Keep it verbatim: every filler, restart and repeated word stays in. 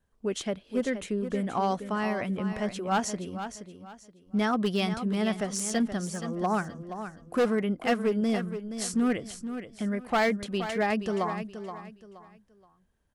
which had hitherto been all fire and impetuosity, now began to manifest symptoms of alarm, quivered in every limb, snorted, and required to be dragged along.